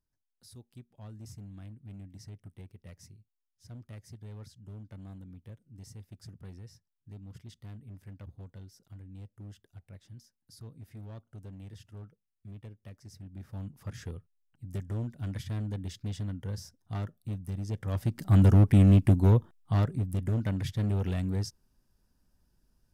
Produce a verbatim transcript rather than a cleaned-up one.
So keep all this in mind when you decide to take a taxi. Some taxi drivers don't turn on the meter, they say fixed prices. They mostly stand in front of hotels and near tourist attractions. So if you walk to the nearest road, meter taxis will be found for sure. If they don't understand the destination address, or if there is a traffic on the route you need to go, or if they don't understand your language,